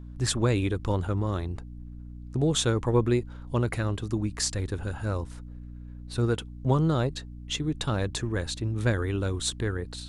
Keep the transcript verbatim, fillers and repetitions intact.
This weighed upon her mind, the more so probably on account of the weak state of her health, so that one night she retired to rest in very low spirits.